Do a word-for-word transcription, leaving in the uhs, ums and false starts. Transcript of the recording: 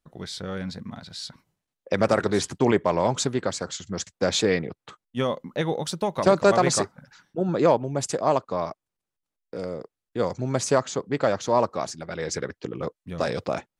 kuvissa jo ensimmäisessä. En mä tarkoitin sitä tulipaloa. Onko se vikas jaksossa myöskin tämä Shane juttu? Joo, eiku, onko se toka se vika vai vika? Mun, joo, mun mielestä se alkaa, öö, joo, mun mielestä se jakso, vikajakso alkaa sillä väliin selvittelyllä tai jotain.